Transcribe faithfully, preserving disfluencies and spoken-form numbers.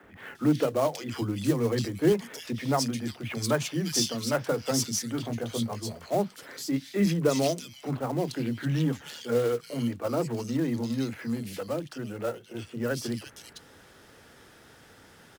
Le tabac, il faut le dire, le répéter, c'est une arme de destruction massive, c'est un assassin qui tue deux cents personnes par jour en France. Et évidemment, contrairement à ce que j'ai pu lire, euh, on n'est pas là pour dire qu'il vaut mieux fumer du tabac que de la cigarette électronique.